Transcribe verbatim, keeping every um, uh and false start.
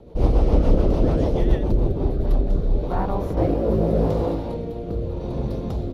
Rattlesnake.